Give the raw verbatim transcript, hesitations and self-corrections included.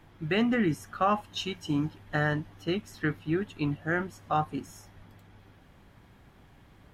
Bender is caught cheating and takes refuge in Herm's office.